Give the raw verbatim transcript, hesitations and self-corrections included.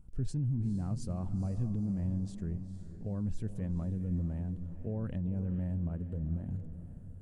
The person whom he now saw might have been the man in the street, or Mister Finn might have been the man, or any other man might have been the man.